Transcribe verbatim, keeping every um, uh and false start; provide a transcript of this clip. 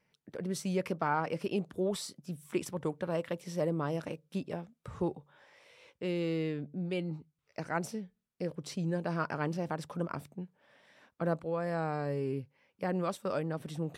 Og det vil sige, at jeg kan bare, jeg kan bruge de fleste produkter, der er ikke rigtig særlig meget, jeg reagerer på. Øh, men renserutiner, der har renser jeg faktisk kun om aftenen. Og der bruger jeg, jeg har nu også fået øjnene op for de sådan nogle